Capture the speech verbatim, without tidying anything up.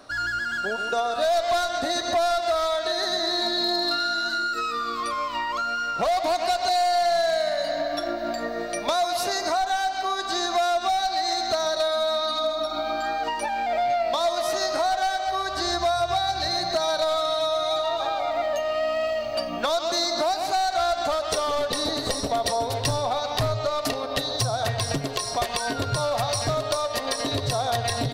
मुंडरे बंधी पगड़ी हो भक्ते मौसी घर को जीवा वाली तारा मौसी घर को जीवा वाली तारा नदी घोषा रथ चढ़ी पामो तो हाथ दबुनी छाड़ी पामो तो हाथ दबुनी छाड़ी